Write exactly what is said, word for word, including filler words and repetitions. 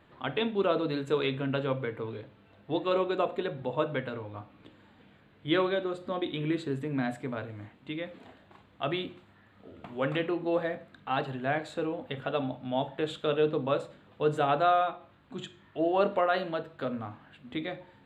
Attempt पूरा दो दिल से, वो एक घंटा जो आप बैठोगे वो करोगे तो आपके लिए बहुत बेटर होगा। ये हो गया दोस्तों अभी इंग्लिश, रीजनिंग, मैथ्स के बारे में, ठीक है। अभी वन डे टू गो है, आज रिलैक्स करो, एक आधा मॉक टेस्ट कर रहे हो तो बस, और ज़्यादा कुछ ओवर पढ़ाई मत करना, ठीक है।